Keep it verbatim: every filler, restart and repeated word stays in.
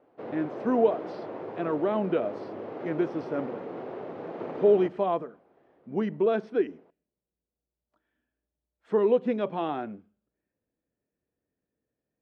and through us and around us in this assembly. Holy Father, we bless Thee for looking upon